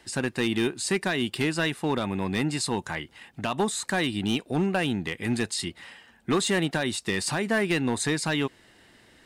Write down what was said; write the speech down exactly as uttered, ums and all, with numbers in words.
されている世界経済フォーラムの年次総会ダボス会議にオンラインで演説し、ロシアに対して最大限の制裁を